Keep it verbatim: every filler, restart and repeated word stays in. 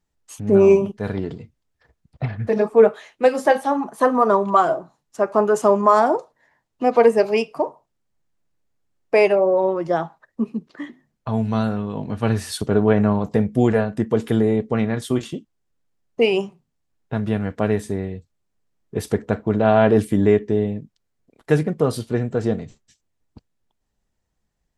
No, Sí, terrible. te lo juro. Me gusta el sam- salmón ahumado. O sea, cuando es ahumado, me parece rico, pero ya. Ahumado, me parece súper bueno. Tempura, tipo el que le ponen al sushi, Sí, también me parece espectacular. El filete, casi que en todas sus presentaciones.